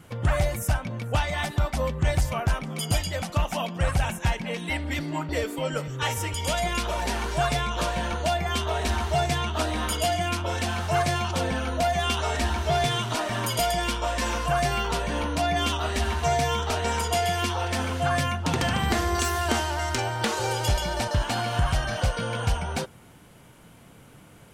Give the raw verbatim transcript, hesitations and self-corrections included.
Praise am, why I no go praise for am? When them call for praisers, I dey lead people they follow. I sing oya oya oya oya oya oya oya oya oya oya oya oya oya oya oya oya oya oya oya oya oya.